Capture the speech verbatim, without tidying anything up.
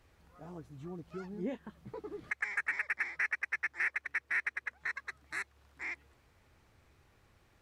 Alex, did you want to kill him? Yeah.